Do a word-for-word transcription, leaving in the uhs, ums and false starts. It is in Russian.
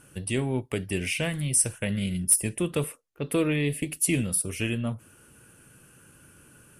делу поддержания и сохранения институтов, которые эффективно служили нам.